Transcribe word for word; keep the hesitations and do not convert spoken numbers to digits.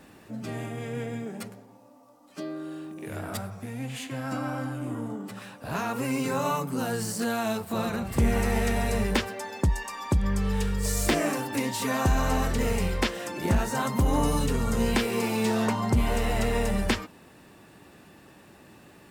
Я обещаю, а в ее глазах портрет. Всех печалей я забуду, ее нет.